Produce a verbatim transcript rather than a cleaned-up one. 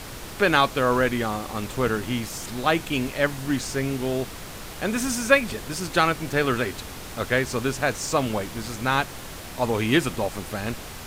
been out there already on, on Twitter. He's liking every single, and this is his agent. This is Jonathan Taylor's agent. Okay, so this has some weight. This is not, although he is a Dolphin fan,